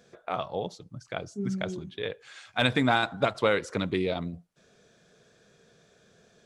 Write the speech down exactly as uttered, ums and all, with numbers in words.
oh, awesome, this guy's this guy's legit. And I think that that's where it's going to be um